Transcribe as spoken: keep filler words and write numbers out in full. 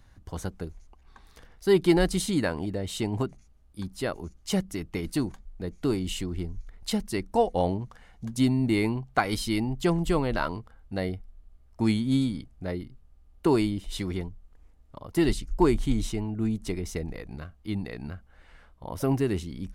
菩萨道。所以今仔这世人伊来成佛，伊才有遮济地主来对伊修行，遮济国王、人民、大神种种的人来皈依、来对伊修行。哦，这就是过去生累积的善缘呐、因缘呐。哦，所以这就是伊